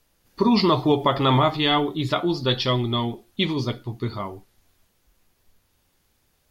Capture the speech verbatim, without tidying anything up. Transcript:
"Próżno chłopak namawiał i za uzdę ciągnął, i wózek popychał."